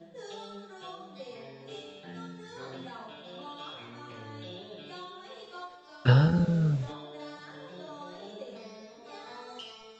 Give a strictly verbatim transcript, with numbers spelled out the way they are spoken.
Tương đương điều kiện có nước dầu có ai gói con À. cờ đổ đá gói liền nhau.